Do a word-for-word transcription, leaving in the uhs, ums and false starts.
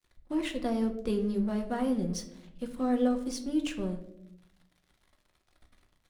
Why should I obtain you by violence if our love is mutual?